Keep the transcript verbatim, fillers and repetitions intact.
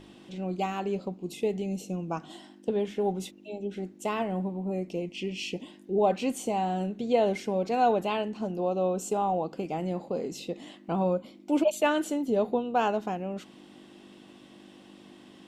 这种压力和不确定性吧。特别是我不确定就是家人会不会给支持。我之前毕业的时候，真的我家人很多都希望我可以赶紧回去，然后不说相亲结婚吧，那反正